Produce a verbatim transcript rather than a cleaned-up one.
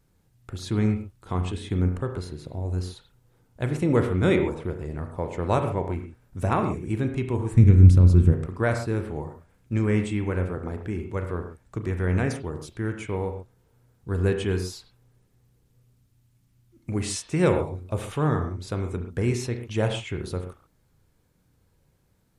pursuing conscious human purposes, all this, everything we're familiar with really in our culture, a lot of what we value, even people who think of themselves as very progressive or new agey, whatever it might be, whatever could be a very nice word, spiritual, religious, we still affirm some of the basic gestures of